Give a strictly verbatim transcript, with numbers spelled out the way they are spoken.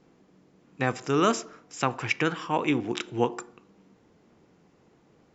Nevertheless some questioned how it would work